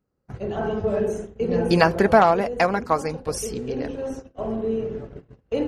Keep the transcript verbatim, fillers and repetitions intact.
In altre parole, è una cosa impossibile.